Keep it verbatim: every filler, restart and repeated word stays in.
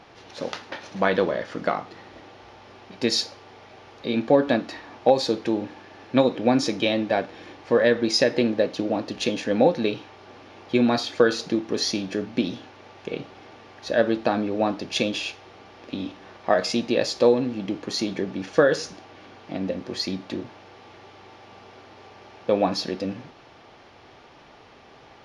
So by the way, I forgot, it is important also to note once again that for every setting that you want to change remotely, you must first do procedure B. Okay, so every time you want to change the R X C T S tone, you do procedure B first and then proceed to the ones written